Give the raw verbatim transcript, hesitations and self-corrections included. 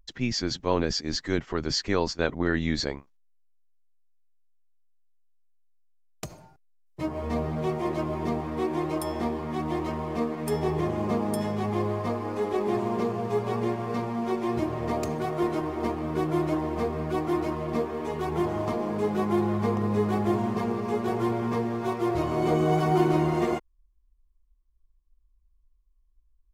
pieces bonus is good for the skills that we're using.